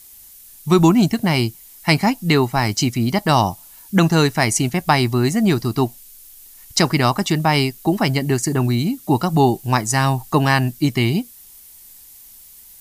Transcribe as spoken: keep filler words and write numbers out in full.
Với bốn hình thức này, hành khách đều phải chi phí đắt đỏ, đồng thời phải xin phép bay với rất nhiều thủ tục. Trong khi đó, các chuyến bay cũng phải nhận được sự đồng ý của các bộ Ngoại giao, Công an, Y tế.